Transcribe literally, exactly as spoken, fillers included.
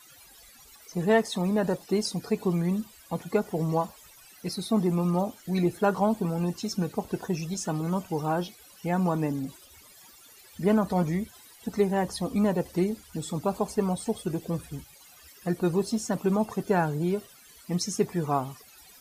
Ces réactions inadaptées sont très communes, en tout cas pour moi, et ce sont des moments où il est flagrant que mon autisme porte préjudice à mon entourage et à moi-même. Bien entendu, toutes les réactions inadaptées ne sont pas forcément source de conflit. Elles peuvent aussi simplement prêter à rire, même si c'est plus rare.